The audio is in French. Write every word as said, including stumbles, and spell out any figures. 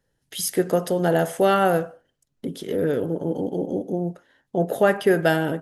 puisque quand on a la foi, euh, et que, euh, on, on- on- on- on croit que ben